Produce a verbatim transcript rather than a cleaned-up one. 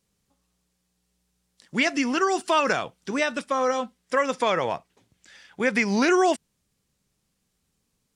We have the literal photo. Do we have the photo? Throw the photo up. We have the literal